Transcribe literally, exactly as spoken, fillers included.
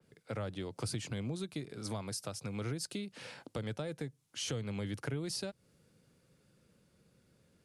радіо класичної музики. З вами Стас Невмержицький. Пам'ятаєте, щойно ми відкрилися.